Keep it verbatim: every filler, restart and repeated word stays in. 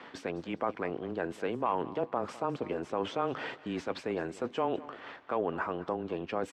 成二百零五人死亡，一百三十人受傷，二十四人失蹤。救援行動仍在持